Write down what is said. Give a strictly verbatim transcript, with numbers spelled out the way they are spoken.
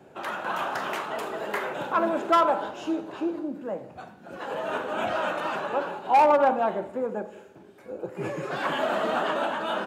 And it was gone. She, she didn't blink. But all around me, I could feel that.